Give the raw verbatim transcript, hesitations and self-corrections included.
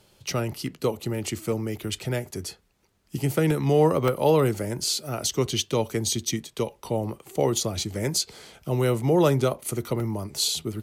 to try and keep documentary filmmakers connected. You can find out more about all our events at scottishdocinstitute.com forward slash events, and we have more lined up for the coming months with